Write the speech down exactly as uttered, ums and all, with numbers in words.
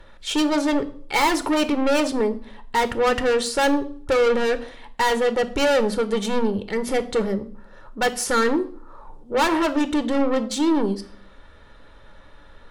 She was in as great amazement at what her son told her as at the appearance of the genie, and said to him, "But, son, what have we to do with genies?